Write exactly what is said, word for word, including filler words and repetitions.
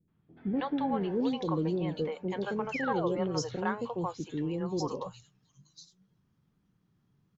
No tuvo ningún inconveniente en reconocer al gobierno de Franco constituido en Burgos.